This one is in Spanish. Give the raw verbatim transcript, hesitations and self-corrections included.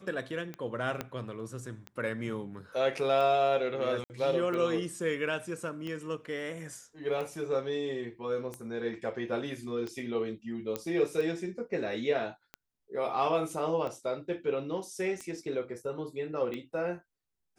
te la quieran cobrar cuando lo usas en Premium. Ah, claro, hermano, claro. Yo pero... lo hice, gracias a mí es lo que es. Gracias a mí podemos tener el capitalismo del siglo veintiuno. Sí, o sea, yo siento que la I A ha avanzado bastante, pero no sé si es que lo que estamos viendo ahorita